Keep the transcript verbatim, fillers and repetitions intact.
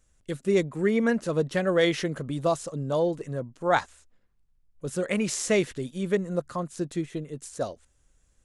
If the agreement of a generation could be thus annulled in a breath, was there any safety even in the Constitution itself?